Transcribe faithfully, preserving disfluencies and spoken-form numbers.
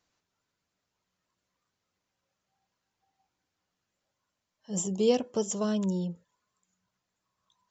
сбер позвони